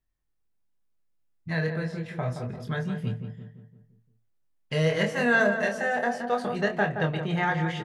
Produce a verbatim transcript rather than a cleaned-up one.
É, depois a gente fala sobre isso, mas enfim. É, essa era, essa é a situação. E detalhe, também tem reajuste